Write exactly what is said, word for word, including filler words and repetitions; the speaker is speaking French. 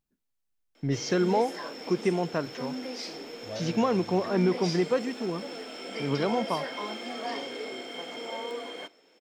Mais seulement côté mental, tu vois. Ouais, je Physiquement, elle me, vois. con- elle me convenait pas du tout, hein. Mais vraiment pas.